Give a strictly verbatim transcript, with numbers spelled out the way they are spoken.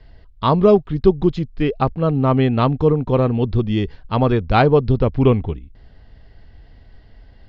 আমরাও কৃতজ্ঞচিত্তে আপনার নামে নামকরণ করার মধ্য দিয়ে আমাদের দায়বদ্ধতা পূরণ করি।